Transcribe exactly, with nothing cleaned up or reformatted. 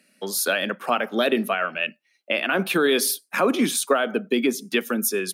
uh, in a product-led environment. And I'm curious, how would you describe the biggest differences